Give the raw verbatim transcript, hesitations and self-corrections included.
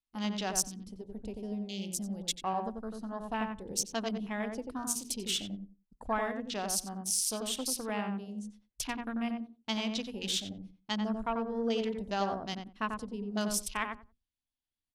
an adjustment to the particular needs in which all the personal factors of inherited constitution, acquired adjustments, social surroundings, temperament, and education, and their probable later development have to be most tact-